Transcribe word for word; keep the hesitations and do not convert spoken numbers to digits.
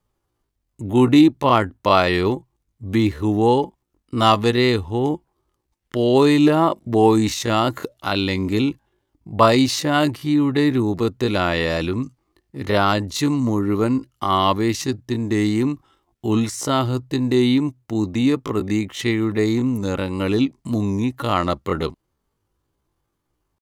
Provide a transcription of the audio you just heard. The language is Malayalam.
ഗുഡി പാഡ്പായോ, ബിഹുവോ, നവരേഹോ, പോയ്ലാ ബൊയിശാഖ് അല്ലെങ്കിൽ ബൈശാഖിയുടെ രൂപത്തിലായാലും രാജ്യം മുഴുവൻ ആവേശത്തിൻ്റെയും ഉത്സാഹത്തിൻ്റെയും പുതിയ പ്രതീക്ഷയുടെയും നിറങ്ങളിൽ മുങ്ങി കാണപ്പെടും.